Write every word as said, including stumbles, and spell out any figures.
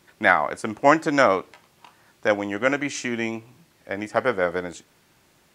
Now, it's important to note that when you're going to be shooting any type of evidence,